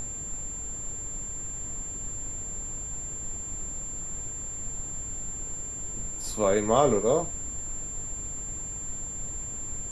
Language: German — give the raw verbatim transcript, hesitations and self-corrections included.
Zweimal, oder?